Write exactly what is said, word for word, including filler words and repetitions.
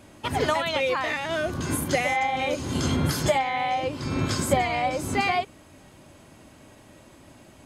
It's annoying at times. Stay, stay, stay, stay.